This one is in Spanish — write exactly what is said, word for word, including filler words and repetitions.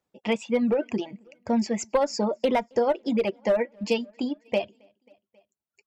reside en Brooklyn con su esposo, el actor y director J T Petty.